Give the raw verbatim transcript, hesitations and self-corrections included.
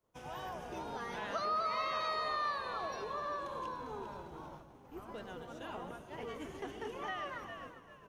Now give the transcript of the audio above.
He's putting on a show.